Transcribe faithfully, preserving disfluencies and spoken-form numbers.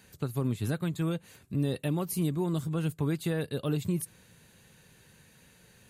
z Platformy się zakończyły. Emocji nie było, no chyba że w powiecie oleśnickim.